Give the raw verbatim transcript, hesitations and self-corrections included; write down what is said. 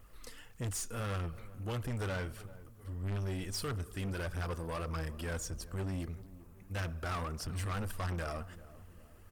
It's uh, one thing that I've really, it's sort of a theme that I've had with a lot of my guests. It's really that balance of trying to find out